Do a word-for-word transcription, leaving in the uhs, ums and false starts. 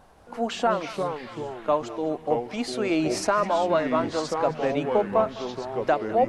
šansu, kao što opisuje i sama ova evanđelska perikopa, da